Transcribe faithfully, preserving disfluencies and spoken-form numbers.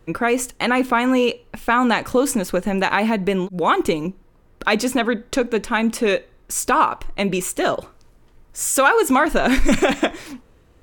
Christ. And I finally found that closeness with him that I had been wanting. I just never took the time to stop and be still. So I was Martha.